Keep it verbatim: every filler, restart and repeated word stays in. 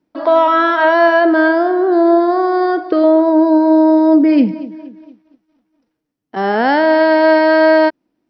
آمنتم به